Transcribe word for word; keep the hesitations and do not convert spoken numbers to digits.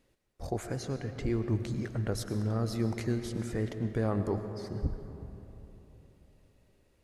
Professor der Theologie an das Gymnasium Kirchenfeld in Bern berufen.